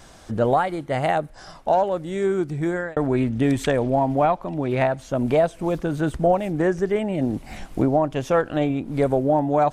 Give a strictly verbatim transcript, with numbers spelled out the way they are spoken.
Delighted to have all of you here. We do say a warm welcome. We have some guests with us this morning visiting, and we want to certainly give a warm welcome